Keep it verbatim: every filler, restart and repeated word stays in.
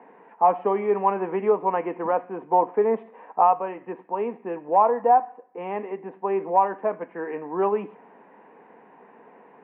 I'll show you in one of the videos when I get the rest of this boat finished, uh, but it displays the water depth and it displays water temperature in really